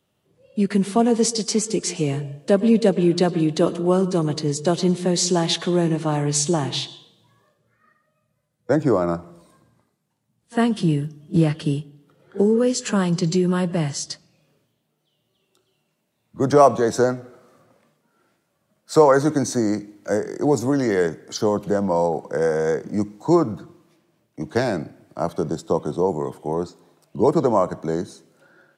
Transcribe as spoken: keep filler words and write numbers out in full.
You can follow the statistics here, w w w dot worldometers dot info slash coronavirus slash. Thank you, Anna. Thank you, Jackie. Always trying to do my best. Good job, Jason. So, as you can see, uh, it was really a short demo. Uh, you could, you can, after this talk is over, of course, go to the marketplace,